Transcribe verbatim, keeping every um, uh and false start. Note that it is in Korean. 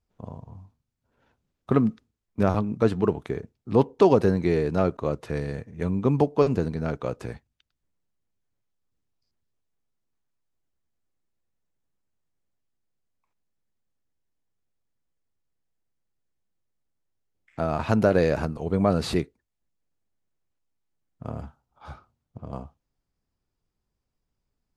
어, 그럼 내가 한 가지 물어볼게. 로또가 되는 게 나을 것 같아? 연금 복권 되는 게 나을 것 같아? 아, 한 달에 한 오백만 원씩? 어, 어,